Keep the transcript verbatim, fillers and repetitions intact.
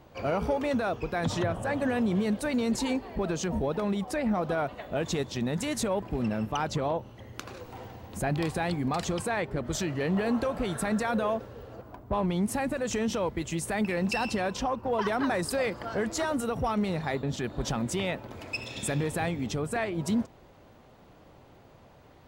而后面的不但是要三个人里面最年轻，或者是活动力最好的，而且只能接球不能发球。三对三羽毛球赛可不是人人都可以参加的哦。报名参赛的选手必须三个人加起来超过两百岁，而这样子的画面还真是不常见。三对三羽球赛已经